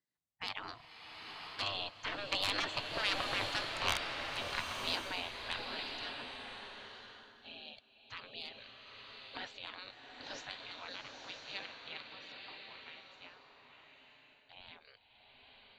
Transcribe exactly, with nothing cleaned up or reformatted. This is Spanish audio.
pero eh, también así me momento que todavía me, me molestan. Eh, también me hacían los años escolares muy divertidos, su concurrencia. Eh,